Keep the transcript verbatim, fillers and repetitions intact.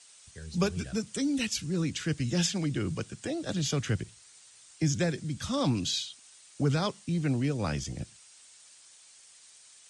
But the, the thing that's really trippy, yes, and we do, but the thing that is so trippy is that it becomes, without even realizing it,